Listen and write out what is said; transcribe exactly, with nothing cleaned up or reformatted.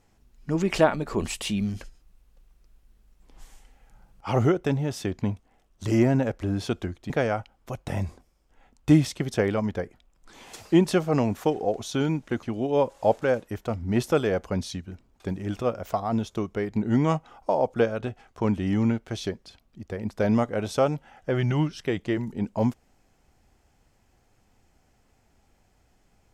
Nu er vi klar med kunsttimen. Har du hørt den her sætning? Lægerne er blevet så dygtige. Jeg, hvordan? Det skal vi tale om i dag. Indtil for nogle få år siden blev kirurger oplært efter mesterlæreprincippet. Den ældre erfarne stod bag den yngre og oplærte på en levende patient. I dagens Danmark er det sådan, at vi nu skal igennem en om